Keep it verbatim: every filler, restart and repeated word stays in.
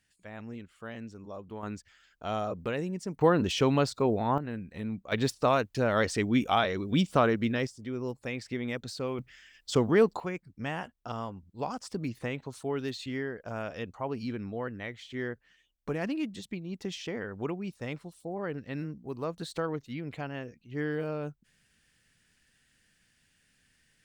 family and friends and loved ones. Uh, but I think it's important. The show must go on, and and I just thought, uh, or I say we, I we thought it'd be nice to do a little Thanksgiving episode. So real quick, Matt, um, lots to be thankful for this year, uh, and probably even more next year. But I think it'd just be neat to share. What are we thankful for? And and would love to start with you and kind of hear. Uh,